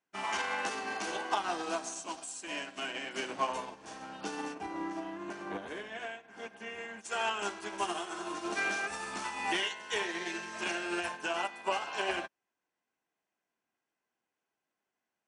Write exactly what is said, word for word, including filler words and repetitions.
Och alla som ser mig vill ha. Jag är en sjutusen man. Det är inte lätt att vara